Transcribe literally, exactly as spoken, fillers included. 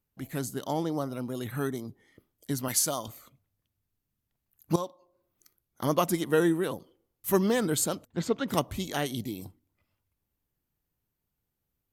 because the only one that I'm really hurting is myself. Well, I'm about to get very real. For men, there's, some, there's something called P I E D.